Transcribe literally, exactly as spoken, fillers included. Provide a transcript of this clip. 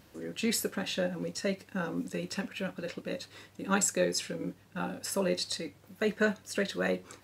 we reduce the pressure and we take um, the temperature up a little bit, the ice goes from uh, solid to vapour straight away,